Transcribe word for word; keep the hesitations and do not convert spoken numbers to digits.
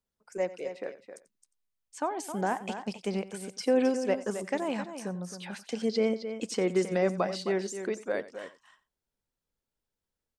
zevkle yapıyorum. Sonrasında ekmekleri ısıtıyoruz ve ızgara yaptığımız köfteleri içeri dizmeye başlıyoruz Squidward.